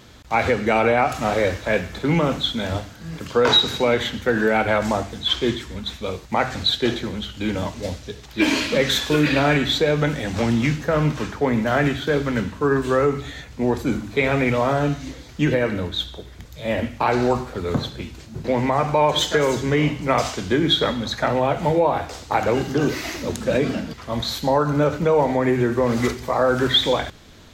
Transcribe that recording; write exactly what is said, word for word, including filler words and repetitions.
I have got out, and I have had two months now to press the flesh and figure out how my constituents vote. My constituents do not want it. Just exclude ninety-seven, and when you come between ninety-seven and Prairie Road, north of the county line, you have no support. And I work for those people. When my boss tells me not to do something, it's kind of like my wife. I don't do it, okay? I'm smart enough to know I'm either going to get fired or slapped.